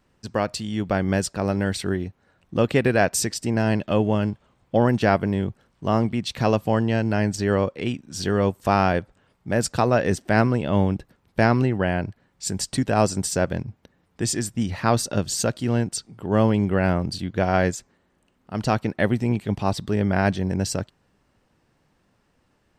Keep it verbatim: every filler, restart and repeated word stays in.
is brought to you by Mezcala Nursery, located at sixty-nine oh one Orange Avenue, Long Beach, California nine zero eight zero five. Mezcala is family-owned, family-ran since two thousand seven. This is the house of succulents growing grounds, you guys. I'm talking everything you can possibly imagine in the succulent.